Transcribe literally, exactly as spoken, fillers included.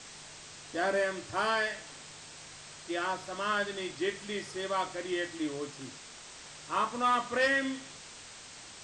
ત્યારે એમ થાય કે આ સમાજની જેટલી સેવા કરીએ એટલી ઓછી. આપનો આ પ્રેમ